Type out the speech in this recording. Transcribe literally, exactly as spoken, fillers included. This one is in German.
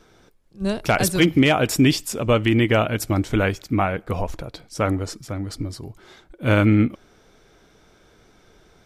Ne? Klar, also, es bringt mehr als nichts, aber weniger, als man vielleicht mal gehofft hat. Sagen wir es sagen wir es mal so. Ähm,